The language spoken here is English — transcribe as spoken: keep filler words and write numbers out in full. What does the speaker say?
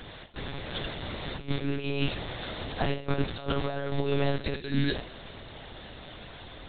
me, I even saw better women.